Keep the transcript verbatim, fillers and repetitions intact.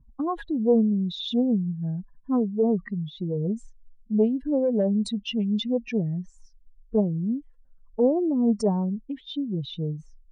After warmly assuring her how welcome she is, leave her alone to change her dress, bathe, or lie down if she wishes.